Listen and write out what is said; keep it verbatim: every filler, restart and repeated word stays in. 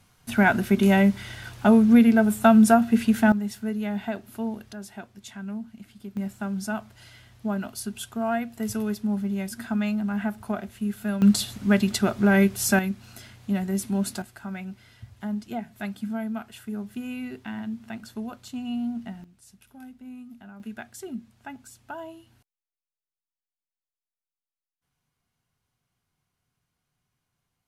throughout the video. I would really love a thumbs up if you found this video helpful. It does help the channel if you give me a thumbs up. Why not subscribe? There's always more videos coming, and I have quite a few filmed ready to upload, so you know there's more stuff coming. And yeah, thank you very much for your view, and thanks for watching and subscribing, and I'll be back soon. Thanks, bye.